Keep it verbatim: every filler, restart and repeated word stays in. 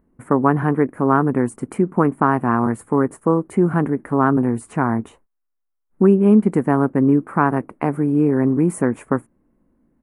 for one hundred kilometers to two point five hours for its full two hundred kilometers charge. We aim to develop a new product every year and research for